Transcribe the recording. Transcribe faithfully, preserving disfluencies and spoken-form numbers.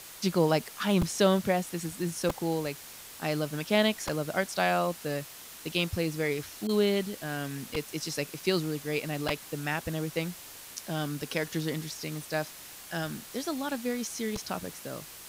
magical. Like, I am so impressed. This is this is so cool. Like, I love the mechanics. I love the art style. The the gameplay is very fluid. Um, it's it's just like it feels really great, and I like the map and everything. Um, the characters are interesting and stuff. Um, there's a lot of very serious topics though.